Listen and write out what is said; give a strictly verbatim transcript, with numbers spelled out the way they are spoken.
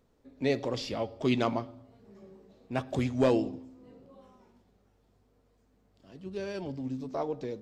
nä ngoro ciao kå inama na kå igua å ru. Njuge we må thuri tå tagå te